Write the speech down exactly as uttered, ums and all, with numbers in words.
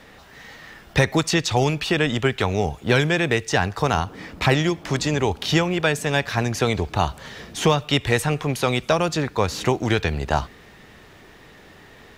배꽃이 저온 피해를 입을 경우 열매를 맺지 않거나 반륙 부진으로 기형이 발생할 가능성이 높아 수확기 배상품성이 떨어질 것으로 우려됩니다.